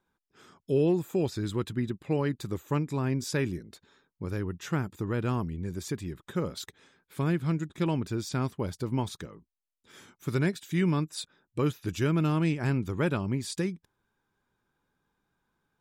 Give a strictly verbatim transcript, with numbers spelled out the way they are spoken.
All forces were to be deployed to the front-line salient, where they would trap the Red Army near the city of Kursk, five hundred kilometers southwest of Moscow. For the next few months, both the German army and the Red Army staked